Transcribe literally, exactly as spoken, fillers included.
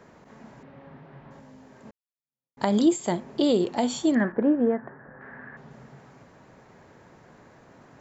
алиса эй афина привет